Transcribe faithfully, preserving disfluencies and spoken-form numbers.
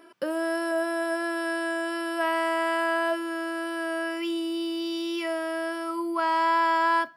うあういうわ